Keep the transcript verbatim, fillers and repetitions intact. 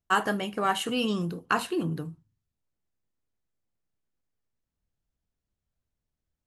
também, que eu acho lindo. Acho lindo.